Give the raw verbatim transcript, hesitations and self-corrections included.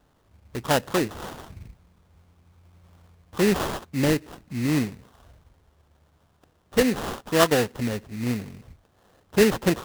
They call priests. Priests make meaning. Priests struggle to make meaning. Priests can